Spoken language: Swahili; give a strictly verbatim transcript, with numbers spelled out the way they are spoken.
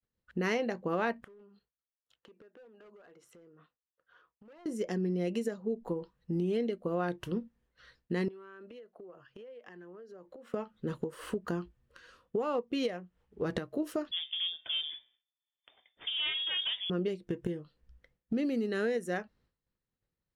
naenda kwa watu. Kipepeo mdogo alisema, mwezi ameniagiza huko niende kwa watu na niwaambie kuwa yeye ana uwezo wa kufa na kufufuka. Wao pia watakufa. Mwambie kipepeo, mimi ninaweza